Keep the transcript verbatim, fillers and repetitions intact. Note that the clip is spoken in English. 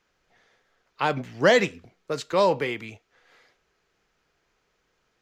I'm ready. Let's go, baby.